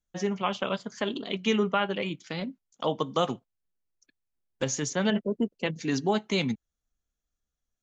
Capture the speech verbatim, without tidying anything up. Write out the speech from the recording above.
عايزينه في العشر الاواخر، خل اجله لبعد العيد، فاهم؟ او بدره. بس السنه اللي فاتت كان في الاسبوع الثامن.